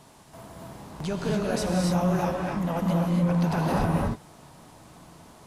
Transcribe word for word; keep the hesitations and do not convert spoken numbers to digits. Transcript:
Yo creo que la segunda ola no va a tener un impacto tan grande.